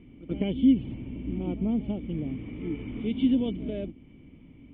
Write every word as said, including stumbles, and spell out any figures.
آتشیز حتما سخیلم یه چیزی باز